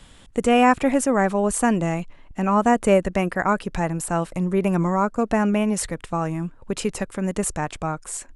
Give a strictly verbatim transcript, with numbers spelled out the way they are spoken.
The day after his arrival was Sunday, and all that day the banker occupied himself in reading a Morocco-bound manuscript volume, which he took from the dispatch box.